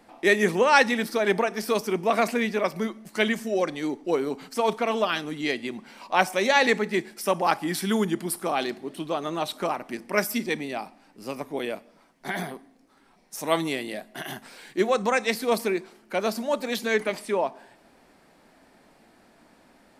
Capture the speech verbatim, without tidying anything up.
И они гладили, сказали: братья и сестры, благословите нас, мы в Калифорнию, ой, в Саут-Каролайну едем. А стояли бы эти собаки и слюни пускали вот туда, на наш карпет. Простите меня за такое сравнение. И вот, братья и сестры, когда смотришь на это все,